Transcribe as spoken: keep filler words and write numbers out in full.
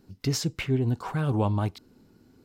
He disappeared in the crowd while Mike